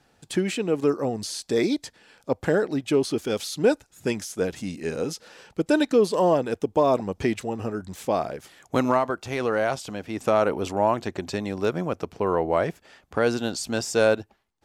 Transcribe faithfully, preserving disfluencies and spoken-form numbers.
Constitution of their own state? Apparently Joseph F. Smith thinks that he is. But then it goes on at the bottom of page one hundred five. When Robert Taylor asked him if he thought it was wrong to continue living with the plural wife, President Smith said,